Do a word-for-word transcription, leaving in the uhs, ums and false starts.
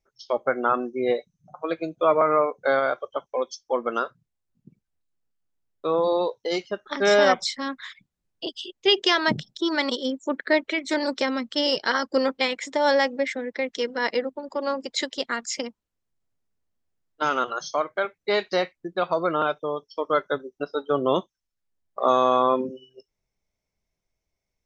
শপের নাম দিয়ে, তাহলে কিন্তু আবার আহ, এতটা খরচ পড়বে না। তো এই ক্ষেত্রে আচ্ছা আপ- আচ্ছা, এক্ষেত্রে কি আমাকে কি মানে এই ফুড কার্টের জন্য কি আমাকে আহ কোনো ট্যাক্স দেওয়া লাগবে সরকারকে, বা এরকম কোনো কিছু কি আছে? না না না, সরকারকে ট্যাক্স দিতে হবে না এত ছোট একটা বিজনেসের জন্য।